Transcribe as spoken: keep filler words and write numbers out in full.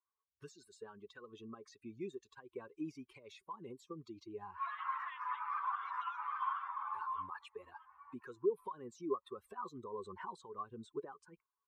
This is the sound your television makes if you use it to take out Easy Cash Finance from D T R. Oh, much better, because we'll finance you up to one thousand dollars on household items without taking...